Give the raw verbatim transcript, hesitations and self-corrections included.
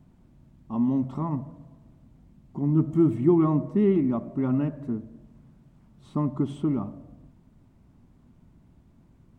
en montrant qu'on ne peut violenter la planète sans que cela